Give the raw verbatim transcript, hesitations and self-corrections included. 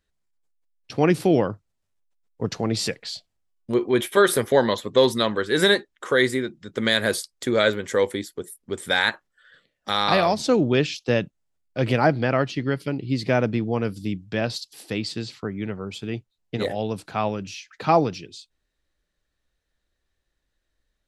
twenty-four or twenty-six. Which, first and foremost, with those numbers, isn't it crazy that, that the man has two Heisman trophies with, with that? Um, I also wish that, again, I've met Archie Griffin. He's got to be one of the best faces for a university in yeah. all of college colleges.